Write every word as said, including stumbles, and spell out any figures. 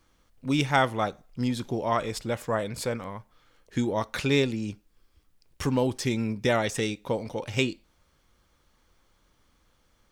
we have like musical artists left, right, and center who are clearly promoting, dare I say, quote unquote, hate.